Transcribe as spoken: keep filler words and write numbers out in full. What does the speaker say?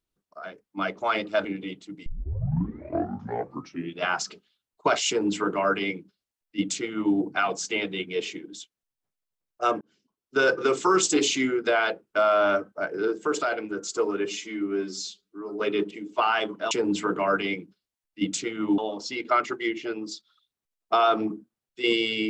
I, my client having the need to be an opportunity to ask questions regarding the two outstanding issues. Um, the, the first issue that, uh, the first item that's still at issue is related to five questions regarding the two L L C contributions. Um, the